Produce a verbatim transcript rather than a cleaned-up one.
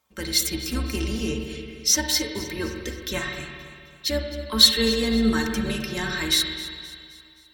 परिस्थितियों के लिए सबसे उपयुक्त क्या है? जब ऑस्ट्रेलियन माध्यमिक या हाई स्कूल